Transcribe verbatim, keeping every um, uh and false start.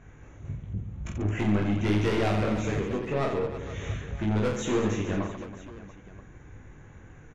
un film di J J Abrams che ho doppiato, film d'azione, si chiama